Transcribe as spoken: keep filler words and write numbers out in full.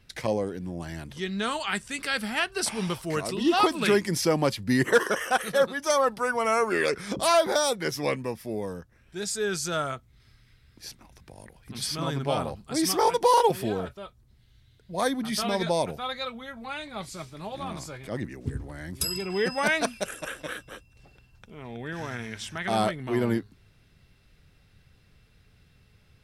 color in the land. You know, I think I've had this one before. It's God, you lovely. You quit drinking so much beer. Every time I bring one over, you're like, I've had this one before. This is... Uh, you smell the bottle. You I'm just smell the, the bottle. bottle. What do you smell, smell the bottle for? Yeah, I thought, Why would you smell the got, bottle? I thought I got a weird wang off something. Hold oh, on a second. I'll give you a weird wang. You ever get a weird wang? Oh, weird wang. Smack it uh, in the We don't even...